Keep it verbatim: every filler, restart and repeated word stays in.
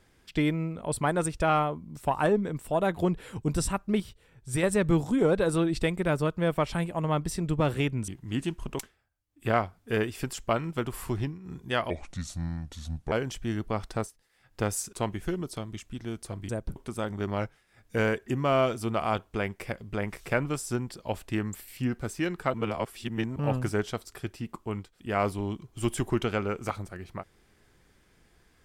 stehen aus meiner Sicht da vor allem im Vordergrund und das hat mich sehr, sehr berührt. Also ich denke, da sollten wir wahrscheinlich auch noch mal ein bisschen drüber reden. Medienprodukt. Ja, äh, ich finde es spannend, weil du vorhin ja auch diesen, diesen Ball ins Spiel gebracht hast, dass Zombie-Filme, Zombie-Spiele, Zombie-Produkte, sagen wir mal, äh, immer so eine Art Blank, Blank Canvas sind, auf dem viel passieren kann, weil auch viel mehr mhm. auch Gesellschaftskritik und ja, so soziokulturelle Sachen, sage ich mal.